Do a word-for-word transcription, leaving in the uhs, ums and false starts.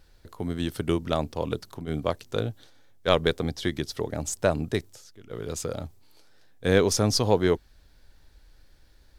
kommer vi fördubbla antalet kommunvakter. Vi arbetar med trygghetsfrågan ständigt, skulle jag vilja säga. Eh, och sen så har vi